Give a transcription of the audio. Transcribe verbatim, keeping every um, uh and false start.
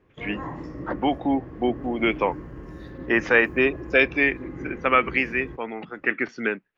Depuis beaucoup, beaucoup de temps. Et ça a été, ça a été, ça m'a brisé pendant quelques semaines.